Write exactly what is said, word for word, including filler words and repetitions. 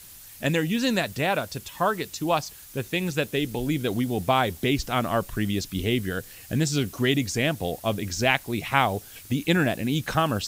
And they're using that data to target to us the things that they believe that we will buy based on our previous behavior. And this is a great example of exactly how the internet and e-commerce